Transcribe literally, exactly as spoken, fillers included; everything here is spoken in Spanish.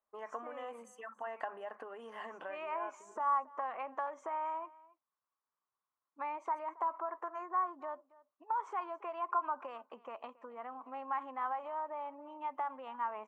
Mira cómo una Sí, decisión puede cambiar tu vida en sí, realidad. exacto. Entonces me salió esta oportunidad y yo, no sé, yo quería como que, que estudiar, en- me imaginaba yo de niña también a veces